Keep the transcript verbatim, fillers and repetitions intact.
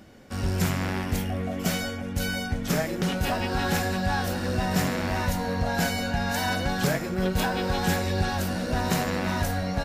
Dragging the line, dragging the line.